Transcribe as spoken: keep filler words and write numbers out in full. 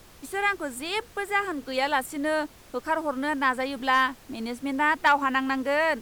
बिसोर आंखौ जेबो जाहोन गैयालासेनो होखारहरनो नाजायोब्ला मेनेजमेन्टआ दावहा नांनांगोन।